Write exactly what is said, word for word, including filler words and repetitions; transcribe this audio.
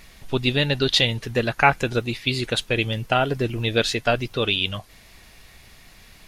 Dopo divenne docente della cattedra di fisica sperimentale dell'Università di Torino.